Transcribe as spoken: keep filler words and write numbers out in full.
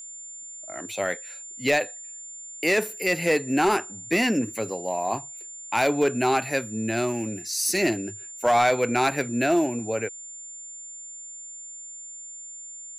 I'm sorry. Yet, if it had not been for the law, I would not have known sin, for I would not have known what it